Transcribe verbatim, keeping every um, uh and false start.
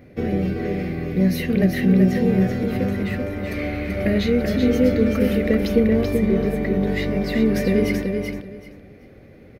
Bien sûr, la fumée, il fait très chaud. Euh, J'ai utilisé donc du papier mort, c'est des disques de chez Action, vous savez, vous savez,